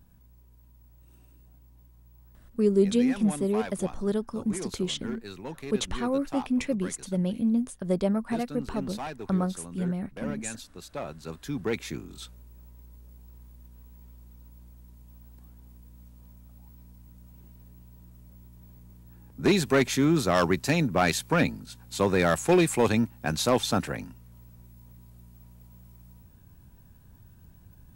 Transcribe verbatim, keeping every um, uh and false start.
Religion considered as a political institution, which powerfully contributes to the maintenance of the democratic republic amongst the Americans. Bear against the studs of two brake shoes. These brake shoes are retained by springs, so they are fully floating and self-centering.